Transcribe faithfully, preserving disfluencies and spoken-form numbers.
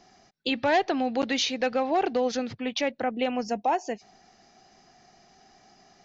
И поэтому будущий договор должен включать проблему запасов